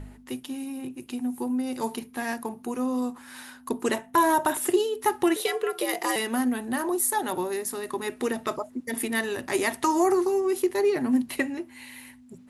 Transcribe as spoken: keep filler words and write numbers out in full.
de que, que no come o que está con puro, con puras papas fritas, por ejemplo, que además no es nada muy sano, porque eso de comer puras papas fritas al final hay harto gordo vegetariano, ¿me entiendes?